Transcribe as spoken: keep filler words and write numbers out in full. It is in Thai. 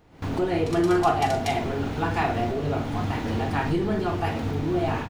ก็เลยมันมันอ่อนแออ่อนแอมันร่างกายอ่อนแอก็เลยแบบขอแต่งเลยละกันที่มันยอมแต่งกับกูด้วยอ่ะ